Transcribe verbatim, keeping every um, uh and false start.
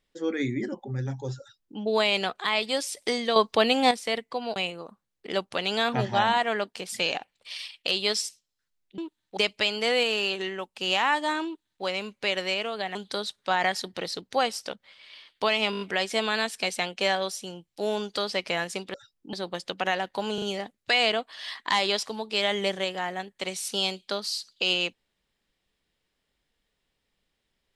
sobrevivir o comer las cosas. Bueno, a ellos lo ponen a hacer como juego, lo ponen a Ajá. jugar o lo que sea. Ellos, depende de lo que hagan, pueden perder o ganar puntos para su presupuesto. Por ejemplo, hay semanas que se han quedado sin puntos, se quedan sin presupuesto para la comida, pero a ellos como quiera les regalan trescientos eh,